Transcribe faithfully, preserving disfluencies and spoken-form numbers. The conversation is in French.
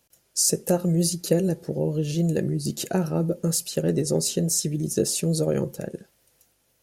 Cet art musical a pour origine la musique arabe inspirée des anciennes civilisations orientales.